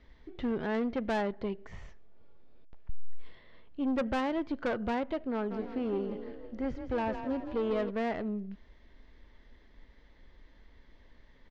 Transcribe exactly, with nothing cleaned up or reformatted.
to antibiotics. In the biological biotechnology field, this plasmid play a very